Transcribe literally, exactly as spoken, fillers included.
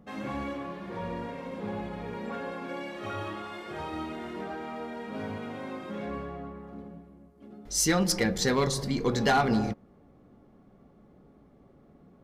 Sionské převorství od dávných